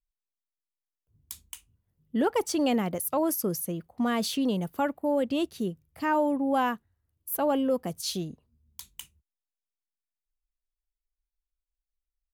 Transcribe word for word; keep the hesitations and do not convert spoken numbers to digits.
Lokacin yana da tsawo sosai kuma shi ne na farko da yake kawo ruwa tsawon lokaci.